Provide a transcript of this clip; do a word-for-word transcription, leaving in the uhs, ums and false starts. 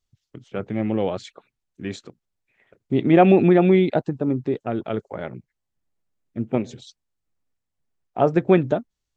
Pues ya tenemos lo básico. Listo. Mi- Mira, mu- mira muy atentamente al, al cuaderno. Entonces, haz de cuenta